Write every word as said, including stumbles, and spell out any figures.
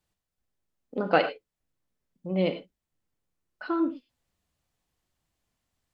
なんか、ね、関